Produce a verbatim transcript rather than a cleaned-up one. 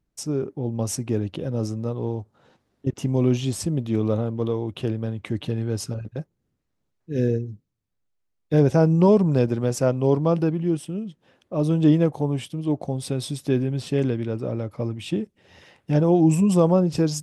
olması gerekir. En azından o etimolojisi mi diyorlar hani böyle o kelimenin kökeni vesaire. Ee, evet hani norm nedir? Mesela normalde biliyorsunuz az önce yine konuştuğumuz o konsensüs dediğimiz şeyle biraz alakalı bir şey. Yani o uzun zaman içerisinde